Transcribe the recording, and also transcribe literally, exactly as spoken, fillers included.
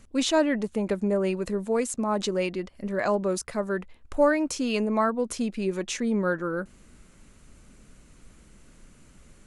We shuddered to think of Millie, with her voice modulated and her elbows covered, pouring tea in the marble teepee of a tree murderer.